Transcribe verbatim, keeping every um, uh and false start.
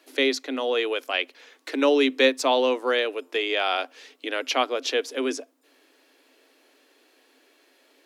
face cannoli with like cannoli bits all over it with the, uh, you know, chocolate chips. It was